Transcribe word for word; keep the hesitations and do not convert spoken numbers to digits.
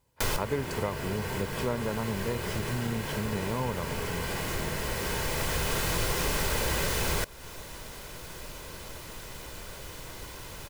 아들들하고 맥주 한잔 하는데 기분이 좋네요 라고 보내주셨어요.